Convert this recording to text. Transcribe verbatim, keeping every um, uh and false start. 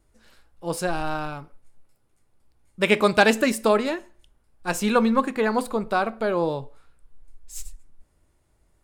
O sea, de que contar esta historia, así lo mismo que queríamos contar, pero